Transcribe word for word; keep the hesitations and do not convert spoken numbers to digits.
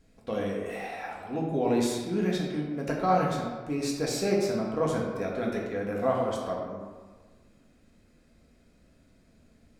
toi luku olisi yhdeksänkymmentäkahdeksan pilkku seitsemän prosenttia työntekijöiden rahoista